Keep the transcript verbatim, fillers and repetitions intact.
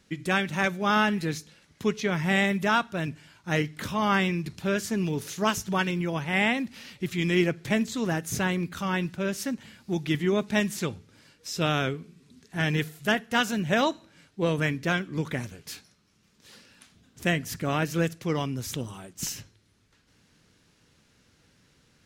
If you don't have one, just put your hand up and a kind person will thrust one in your hand. If you need a pencil, that same kind person will give you a pencil. So, and if that doesn't help, well then don't look at it. Thanks guys, let's put on the slides.